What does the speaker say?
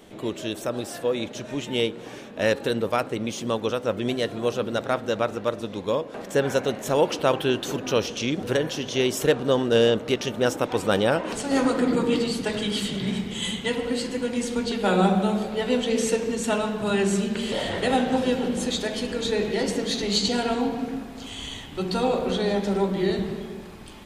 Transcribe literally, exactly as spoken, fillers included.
czy w samych swoich, czy później w Trędowatej, Mistrz i Małgorzata wymieniać by można by naprawdę bardzo, bardzo długo. Chcemy za ten całokształt twórczości wręczyć jej srebrną pieczęć miasta Poznania. Co ja mogę powiedzieć w takiej chwili? Ja w ogóle się tego nie spodziewałam. No, ja wiem, że jest setny salon poezji. Ja wam powiem coś takiego, że ja jestem szczęściarą, bo to, że ja to robię,